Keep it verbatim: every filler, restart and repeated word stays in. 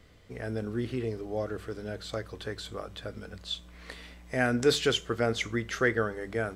and then reheating the water for the next cycle takes about ten minutes. And this just prevents re-triggering again.